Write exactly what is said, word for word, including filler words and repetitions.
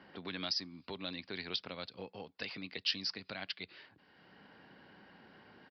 Tu budeme asi podľa niektorých rozprávať o, o technike čínskej práčky.